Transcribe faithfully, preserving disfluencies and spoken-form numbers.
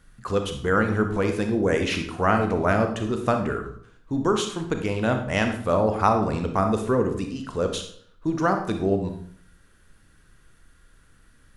Eclipse bearing her plaything away, she cried aloud to the Thunder, who burst from Pegāna and fell howling upon the throat of the Eclipse, who dropped the golden